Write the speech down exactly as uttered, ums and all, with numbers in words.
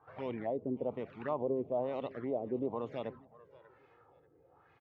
तो न्याय तंत्र पे पूरा भरोसा है और अभी आगे भी भरोसा रख